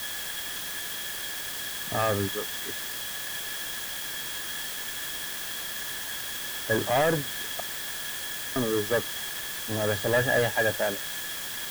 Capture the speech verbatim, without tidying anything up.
اه بالظبط كده. الارض بالظبط، ما بيحصلهاش اي حاجه فعلا.